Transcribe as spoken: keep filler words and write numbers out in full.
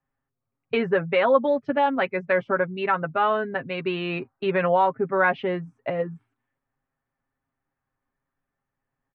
is available to them? Like, is there sort of meat on the bone that maybe even Wall Cooper Rush is, is